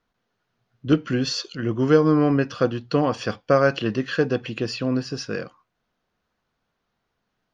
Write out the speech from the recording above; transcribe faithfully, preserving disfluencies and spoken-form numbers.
De plus, le Gouvernement mettra du temps à faire paraître les décrets d'application nécessaires.